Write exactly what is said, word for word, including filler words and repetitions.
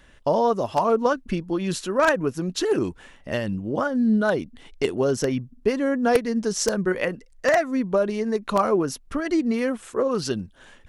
All the hard luck people used to ride with him, too. And one night, it was a bitter night in December, and everybody in the car was pretty near frozen.